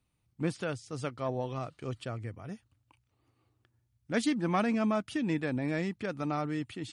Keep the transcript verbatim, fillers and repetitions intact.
မစ္စတာဆာဆာကာဝါကပြောကြားခဲ့ပါတယ်။လက်ရှိမြန်မာနိုင်ငံမှာဖြစ်နေတဲ့နိုင်ငံရေးပြဿနာတွေဖြေ